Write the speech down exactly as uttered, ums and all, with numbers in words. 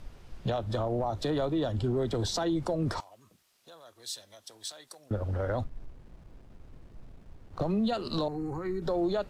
又又或者有啲人叫佢做西宮琴，因為佢成日做西宮娘娘。咁一路去到一